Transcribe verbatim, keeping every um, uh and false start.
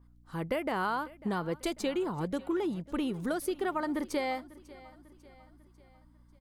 அடடா, நான் வச்ச செடி அதுக்குள்ள இப்படி இவ்ளோ சீக்கிரம் வளர்ந்துருச்சே.